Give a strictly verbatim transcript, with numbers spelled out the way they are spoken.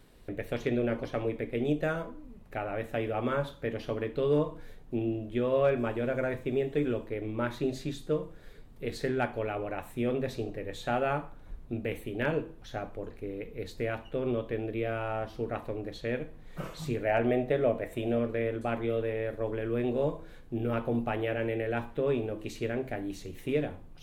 Empezó siendo una cosa muy pequeñita, cada vez ha ido a más, pero sobre todo yo el mayor agradecimiento y lo que más insisto es en la colaboración desinteresada vecinal, o sea, porque este acto no tendría su razón de ser si realmente los vecinos del barrio de Robleluengo no acompañaran en el acto y no quisieran que allí se hiciera.